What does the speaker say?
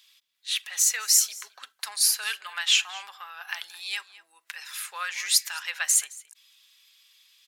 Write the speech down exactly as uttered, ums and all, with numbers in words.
Je passais aussi beaucoup de temps seule dans ma chambre à lire ou parfois juste à rêvasser.